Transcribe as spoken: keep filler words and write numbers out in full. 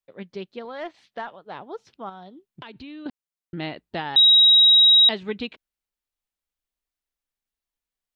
ridiculous. That was that was fun. I do admit that as ridiculous